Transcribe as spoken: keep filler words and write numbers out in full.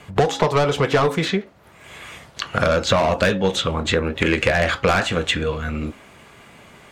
Botst dat wel eens met jouw visie? Uh, het zal altijd botsen, want je hebt natuurlijk je eigen plaatje wat je wil. En